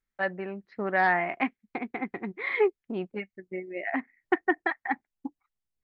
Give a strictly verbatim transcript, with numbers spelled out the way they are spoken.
दिल छू रहा है खींचे तुझे मेरा